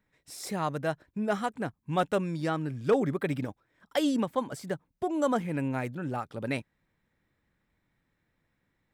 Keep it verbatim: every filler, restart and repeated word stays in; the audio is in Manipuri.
ꯁꯥꯕꯗ ꯅꯍꯥꯛꯅ ꯃꯇꯝ ꯌꯥꯝꯅ ꯂꯧꯔꯤꯕ ꯀꯔꯤꯒꯤꯅꯣ? ꯑꯩ ꯃꯐꯝ ꯑꯁꯤꯗ ꯄꯨꯡ ꯑꯃ ꯍꯦꯟꯅ ꯉꯥꯏꯗꯨꯅ ꯂꯥꯛꯂꯕꯅꯦ!